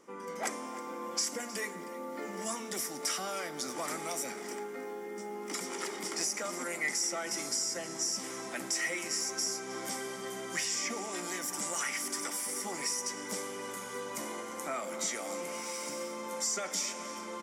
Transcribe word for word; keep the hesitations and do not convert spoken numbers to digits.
Spending wonderful times with one another. Discovering exciting scents and tastes. We sure lived life to the fullest. Oh, John. Such